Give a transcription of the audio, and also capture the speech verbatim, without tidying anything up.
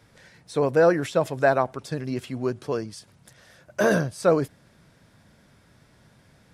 So avail yourself of that opportunity if you would, please. So if